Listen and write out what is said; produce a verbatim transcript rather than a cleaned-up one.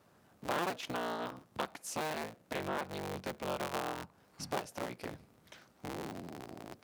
Válečná akce primární multiplayerová z P S tři.